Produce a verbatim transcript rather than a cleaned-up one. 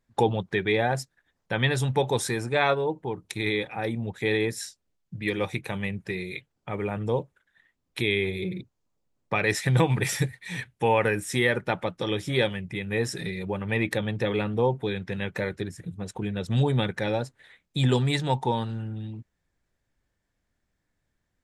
cómo te veas. También es un poco sesgado porque hay mujeres, biológicamente hablando, que parecen hombres por cierta patología, ¿me entiendes? Eh, bueno, médicamente hablando, pueden tener características masculinas muy marcadas y lo mismo con...